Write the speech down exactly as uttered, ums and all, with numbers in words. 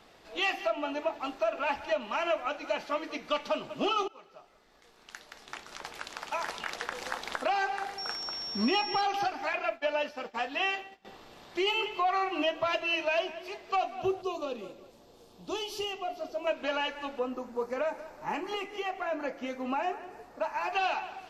yes सम्बन्धमा अन्तर्राष्ट्रिय मानव अधिकार समिति गठन हुनुपर्छ र नेपाल सरकार र बेलायत सरकारले तीन करोड नेपालीलाई चित्त बुद्ध गरी दुई सय वर्षसम्म बेलायतको बन्दुक बोकेर हामीले के पायौं र के गुमायौं र आज